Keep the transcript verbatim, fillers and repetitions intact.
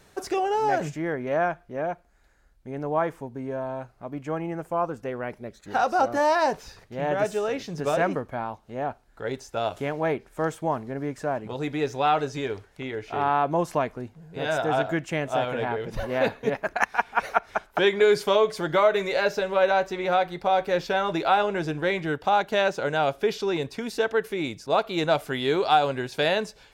What's going on? Next year, yeah, yeah. Me and the wife will be, uh, I'll be joining you in the Father's Day rank next year. How about so, that? Yeah, congratulations, December, buddy. December, pal. Yeah. Great stuff. Can't wait. First one. Going to be exciting. Will he be as loud as you, he or she? Uh, most likely. Yeah, there's I, a good chance I that could happen. With that. Yeah, yeah. Big news, folks, regarding the S N Y dot T V Hockey Podcast channel. The Islanders and Rangers podcasts are now officially in two separate feeds. Lucky enough for you, Islanders fans,